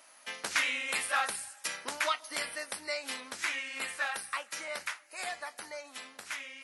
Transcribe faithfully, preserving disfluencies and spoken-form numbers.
Jesus. What is his name? Jesus. I can't hear that name.